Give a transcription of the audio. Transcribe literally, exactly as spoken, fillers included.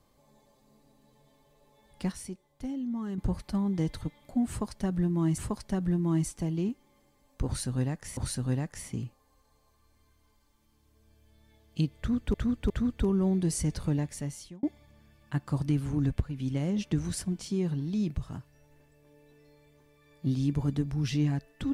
Car c'est tellement important d'être confortablement et confortablement installé pour se relaxer, pour se relaxer. Et tout, tout, tout au long de cette relaxation, accordez-vous le privilège de vous sentir libre, libre de bouger à tout